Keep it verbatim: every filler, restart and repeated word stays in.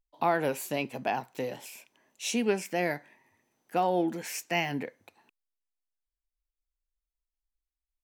are to think about this. She was their gold standard.